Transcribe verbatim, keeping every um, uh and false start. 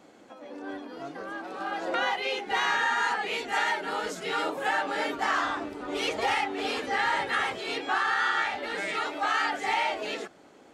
Pita, nu știu frământa, nici de pită n-a